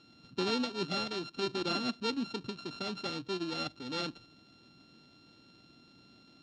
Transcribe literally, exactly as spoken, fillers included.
The rain that we had has tapered off. Maybe some peaks of sunshine through the afternoon.